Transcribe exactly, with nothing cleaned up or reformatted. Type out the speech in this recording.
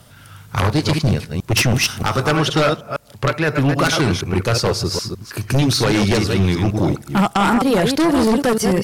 А вот этих нет. Почему? А потому что проклятый Лукашенко прикасался к ним своей язвенной рукой. А, а, Андрей, а что в результате